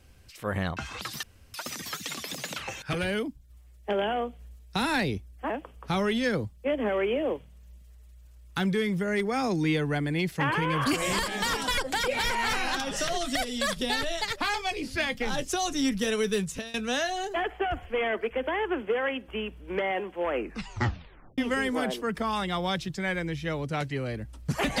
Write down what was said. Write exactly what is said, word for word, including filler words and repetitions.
for him. Hello? Hello. Hi. Hi. How are you? Good. How are you? I'm doing very well, Leah Remini from ah! King of Queens. Yeah! I told you you'd get it. How many seconds? I told you you'd get it within ten, man. That's not fair because I have a very deep man voice. Thank you very much for calling. I'll watch you tonight on the show. We'll talk to you later.